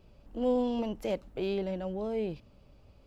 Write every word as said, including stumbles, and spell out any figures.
มึงมันเจ็ดปีเลยนะเว้ย